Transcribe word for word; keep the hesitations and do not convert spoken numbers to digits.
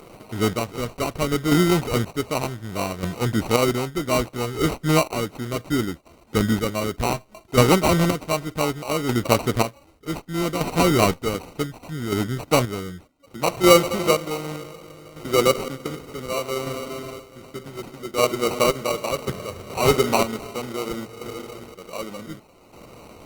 sodass erst gar keine Berührungsängste vorhanden waren und die Freude und Begeisterung ist nur allzu natürlich. Denn dieser neue Tag, der rund hundertzwanzigtausend Euro gekostet hat, ist nur das Highlight des fünfzehnjährigen Standelns. Die aktuellen Zuwendungen dieser letzten fünfzehn Jahre, die Stücken sind viele gerade überzeugend als Ausdruck des allgemeinen Standelns, das allgemein ist.